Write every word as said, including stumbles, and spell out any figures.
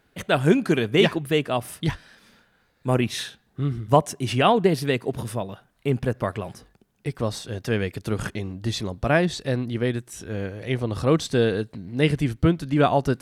Echt naar hunkeren, week ja. op week af. Ja. Maurice, mm-hmm. wat is jou deze week opgevallen in pretparkland? Ik was uh, twee weken terug in Disneyland Parijs en je weet het, uh, een van de grootste uh, negatieve punten die wij altijd